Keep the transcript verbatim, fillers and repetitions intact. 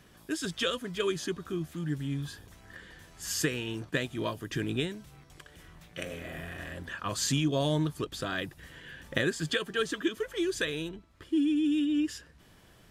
This is Joe from Joey's Super Cool Food Reviews, saying thank you all for tuning in, and I'll see you all on the flip side. And this is Joe from Joey's Super Cool Food Reviews saying peace.